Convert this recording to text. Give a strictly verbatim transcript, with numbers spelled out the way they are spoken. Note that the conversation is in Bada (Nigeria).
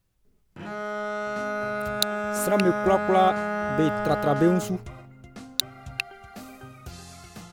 Sram me kula-kula be tra-tra beunsu.